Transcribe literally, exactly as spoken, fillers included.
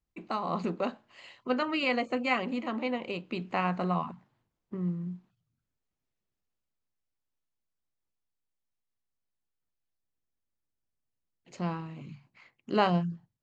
ต่อถูกปะมันต้องมีอะไรสักอย่างที่ทำให้นางเอกปิดตาตลอดอืมใช่ล่ะ